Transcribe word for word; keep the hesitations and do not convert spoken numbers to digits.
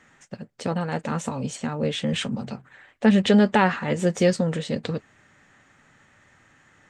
叫他来打扫一下卫生什么的。但是真的带孩子接送这些都